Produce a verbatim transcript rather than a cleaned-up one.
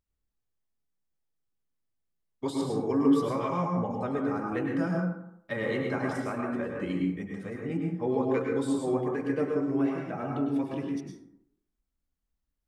بص، هو كله بصراحة معتمد على اللي انت آه انت عايز تتعلم في قد ايه، انت فاهمني. هو كده، بص، هو كده كده كل واحد عنده فترة